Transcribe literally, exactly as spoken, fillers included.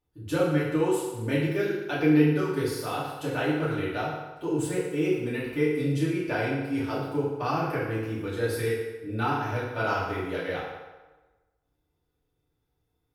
جب میٹوس میڈیکل اٹینڈنٹوں کے ساتھ چٹائی پر لیٹا تو اسے ایک منٹ کے انجری ٹائم کی حد کو پار کرنے کی وجہ سے نااہل قرار دے دیا گیا۔